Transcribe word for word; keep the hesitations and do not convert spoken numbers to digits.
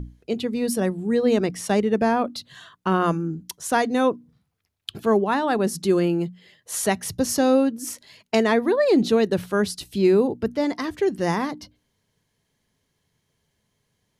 interviews that I really am excited about. Um, side note, for a while I was doing sex episodes, and I really enjoyed the first few, but then after that,